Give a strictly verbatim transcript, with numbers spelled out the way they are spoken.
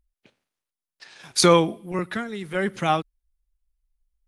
So we're currently very proud